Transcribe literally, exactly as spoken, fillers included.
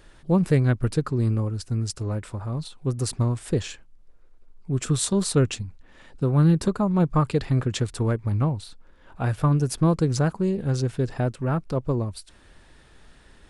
One thing I particularly noticed in this delightful house was the smell of fish, which was so searching that when I took out my pocket handkerchief to wipe my nose, I found it smelled exactly as if it had wrapped up a lobster.